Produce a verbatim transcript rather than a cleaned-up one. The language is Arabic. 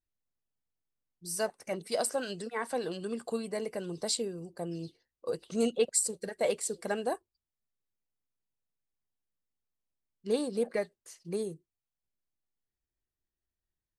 بالظبط. كان في اصلا اندومي، عارفه الاندومي الكوري ده اللي كان منتشر وكان اتنين اكس و3 اكس والكلام ده. ليه ليه بجد؟ ليه؟